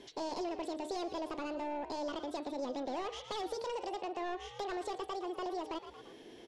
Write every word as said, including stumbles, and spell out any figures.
eh, el uno por ciento siempre lo está pagando eh, la retención, que sería el vendedor, pero en sí que nosotros de pronto tengamos ciertas tarifas establecidas para...